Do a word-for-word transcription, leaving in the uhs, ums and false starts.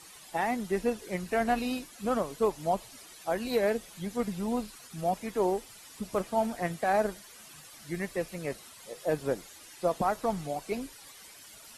and this is internally, no, no, so earlier you could use Mockito to perform entire unit testing as, as well. So apart from mocking,